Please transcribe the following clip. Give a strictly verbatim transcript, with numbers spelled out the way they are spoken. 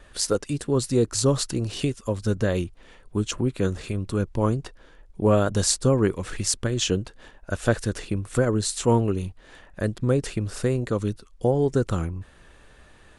that it was the exhausting heat of the day which weakened him to a point where the story of his patient affected him very strongly and made him think of it all the time.